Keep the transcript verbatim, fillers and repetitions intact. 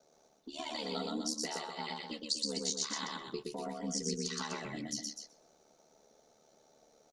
He had a lung spell at Ipswich Town before his retirement.